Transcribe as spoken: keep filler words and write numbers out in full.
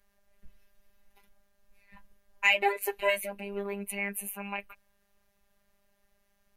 I don't suppose you'll be willing to answer some of my questions.